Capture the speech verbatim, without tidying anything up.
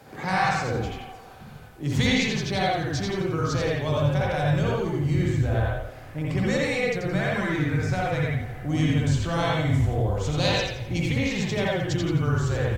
passage. Ephesians chapter two and verse eight. Well, in fact, I know we've used that. And committing it to memory has been something we've been striving for. So that's Ephesians chapter two and verse eight.